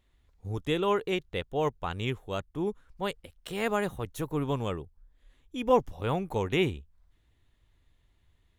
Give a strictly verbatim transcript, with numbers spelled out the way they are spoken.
হোটেলৰ এই টেপৰ পানীৰ সোৱাদটো মই একেবাৰে সহ্য কৰিব নোৱাৰোঁ, ই বৰ ভয়ংকৰ দেই।